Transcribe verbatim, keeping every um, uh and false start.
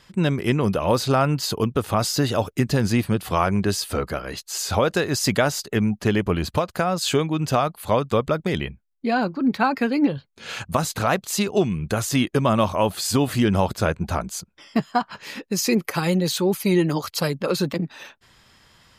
im In- und Ausland und befasst sich auch intensiv mit Fragen des Völkerrechts. Heute ist sie Gast im Telepolis Podcast. Schönen guten Tag, Frau Dolblak-Mehlin. Ja, guten Tag, Herr Ringel. Was treibt Sie um, dass Sie immer noch auf so vielen Hochzeiten tanzen? Es sind keine so vielen Hochzeiten. Außerdem